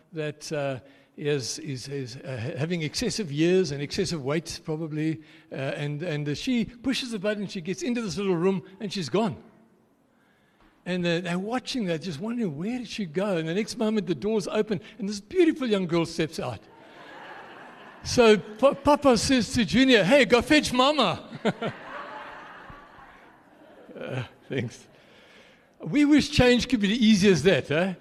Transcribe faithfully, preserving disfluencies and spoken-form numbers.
that uh, is is, is uh, having excessive years and excessive weight probably, uh, and and uh, she pushes the button, she gets into this little room, and she's gone. And uh, they're watching that, just wondering, where did she go? And the next moment, the doors open, and this beautiful young girl steps out. So P- Papa says to Junior, "Hey, go fetch Mama." uh, thanks. We wish change could be as easy as that. Eh?